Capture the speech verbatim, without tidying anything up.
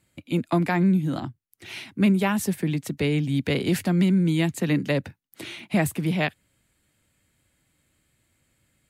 en omgang nyheder. Men jeg er selvfølgelig tilbage lige bagefter med mere Talentlab. Her skal vi have